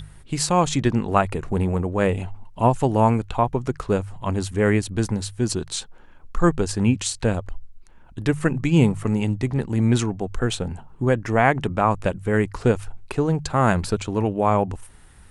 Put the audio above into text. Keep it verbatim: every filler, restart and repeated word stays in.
He saw she didn't like it when he went away, off along the top of the cliff on his various business visits, purpose in each step, a different being from the indignantly miserable person who had dragged about that very cliff, killing time such a little while before.